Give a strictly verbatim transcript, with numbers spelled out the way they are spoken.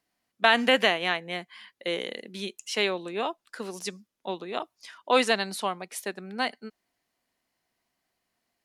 bende de yani e, bir şey oluyor, kıvılcım oluyor. O yüzden hani sormak istedim. Ne,